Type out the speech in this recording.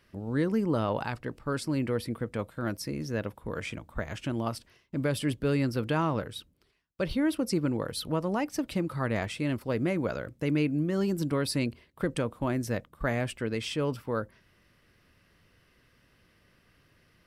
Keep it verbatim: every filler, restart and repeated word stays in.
really low after personally endorsing cryptocurrencies that, of course, you know, crashed and lost investors billions of dollars. But here's what's even worse. While the likes of Kim Kardashian and Floyd Mayweather, they made millions endorsing crypto coins that crashed or they shilled for